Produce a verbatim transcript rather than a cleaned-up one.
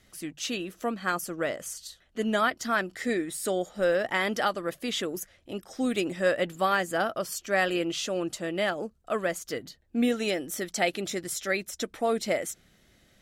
Suu Kyi from house arrest. The nighttime coup saw her and other officials, including her advisor, Australian Sean Turnell, arrested. Millions have taken to the streets to protest.